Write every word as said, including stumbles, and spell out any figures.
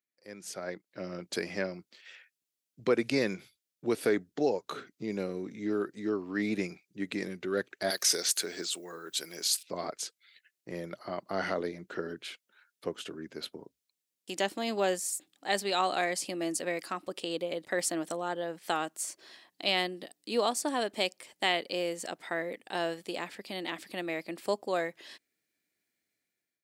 insight uh, to him. But again, with a book, you know, you're you're reading, you're getting direct access to his words and his thoughts. And um, I highly encourage folks to read this book. He definitely was, as we all are as humans, a very complicated person with a lot of thoughts. And you also have a pick that is a part of the African and African American folklore.